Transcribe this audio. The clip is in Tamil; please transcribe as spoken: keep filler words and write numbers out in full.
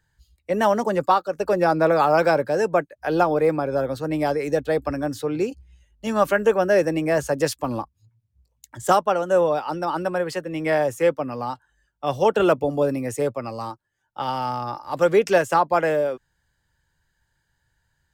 என்ன ஒன்று கொஞ்சம் பார்க்குறதுக்கு கொஞ்சம் அந்தளவுக்கு அழகாக இருக்காது. பட் எல்லாம் ஒரே மாதிரி தான் இருக்கும். ஸோ நீங்கள் அதை இதை ட்ரை பண்ணுங்கன்னு சொல்லி நீங்கள் உங்கள் ஃப்ரெண்டுக்கு வந்து இதை நீங்கள் சஜஸ்ட் பண்ணலாம். சாப்பாடு வந்து அந்த அந்த மாதிரி விஷயத்த நீங்கள் சேவ் பண்ணலாம். ஹோட்டலில் போகும்போது நீங்கள் சேவ் பண்ணலாம். அப்புறம் வீட்டில் சாப்பாடு